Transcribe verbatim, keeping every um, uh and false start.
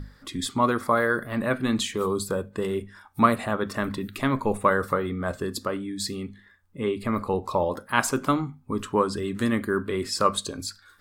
to smother fire, and evidence shows that they might have attempted chemical firefighting methods by using a chemical called acetum, which was a vinegar-based substance.